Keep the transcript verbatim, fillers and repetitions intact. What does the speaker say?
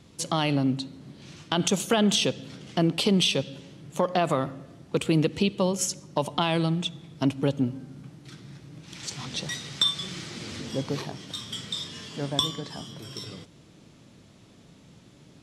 island, and to friendship and kinship forever between the peoples of Ireland and Britain. Sláinte. You're good help. You're very good help.